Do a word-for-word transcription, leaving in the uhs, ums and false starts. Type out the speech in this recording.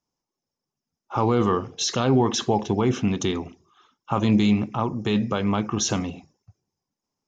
However, Skyworks walked away from the deal, having been outbid by Microsemi.